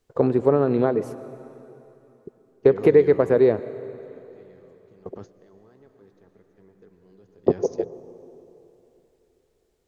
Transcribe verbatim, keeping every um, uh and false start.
como si fueran animales. ¿Qué Pero cree que yo pasaría? que, que no pase un año, pues ya prácticamente el mundo estaría